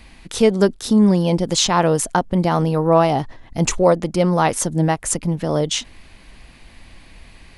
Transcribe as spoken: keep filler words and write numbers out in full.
Kid looked keenly into the shadows up and down the arroyo and toward the dim lights of the Mexican village.